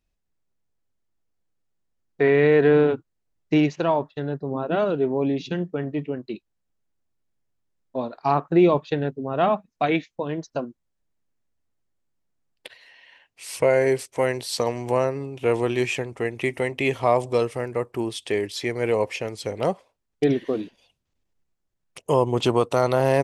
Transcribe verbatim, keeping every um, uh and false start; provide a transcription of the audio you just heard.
फिर तीसरा ऑप्शन है तुम्हारा रिवॉल्यूशन ट्वेंटी ट्वेंटी। और आखिरी ऑप्शन है तुम्हारा फाइव पॉइंट सम। Five point someone, revolution twenty twenty, half girlfriend और टू स्टेट्स, ये मेरे ऑप्शंस है ना। बिल्कुल। और मुझे बताना है